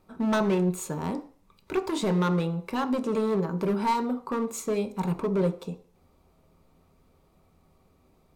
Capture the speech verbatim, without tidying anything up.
mamince, protože maminka bydlí na druhém konci republiky.